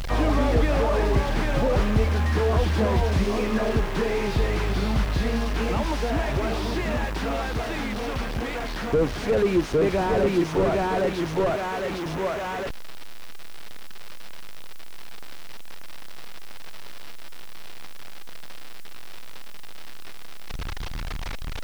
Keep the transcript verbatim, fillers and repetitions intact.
The Phillies, nigga, holla at your boy, holla at your boy, holla at your boy.